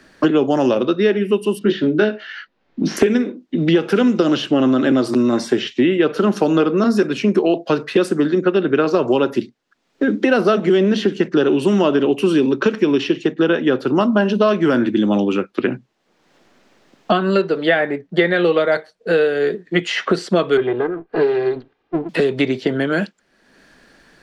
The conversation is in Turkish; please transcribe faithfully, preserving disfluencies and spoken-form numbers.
Alo bonolarda diğer yüzde otuz beşinde senin bir yatırım danışmanının en azından seçtiği yatırım fonlarından ziyade, çünkü o piyasa bildiğim kadarıyla biraz daha volatil. Biraz daha güvenilir şirketlere, uzun vadeli otuz yıllık, kırk yıllık şirketlere yatırman bence daha güvenli bir liman olacaktır yani. Anladım. Yani genel olarak e, üç kısma bölelim e, e, birikimimi.